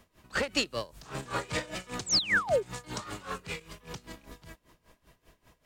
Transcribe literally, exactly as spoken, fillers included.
Objetivo.